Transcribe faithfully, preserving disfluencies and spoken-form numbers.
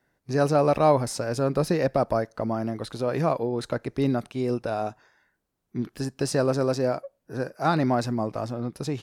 Siellä saa olla rauhassa ja se on tosi epäpaikkamainen, koska se on ihan uusi, kaikki pinnat kiiltää, mutta sitten siellä on sellaisia, se äänimaisemaltaan se on tosi